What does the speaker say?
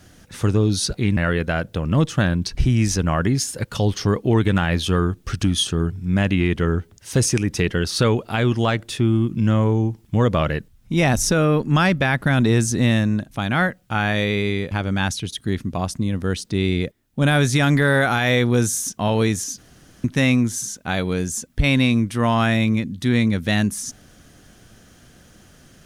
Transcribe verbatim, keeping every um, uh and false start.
For those in the area that don't know Trent, he's an artist, a culture organizer, producer, mediator, facilitator. So I would like to know more about it. Yeah, so my background is in fine art. I have a master's degree from Boston University. When I was younger, I was always doing things. I was painting, drawing, doing events.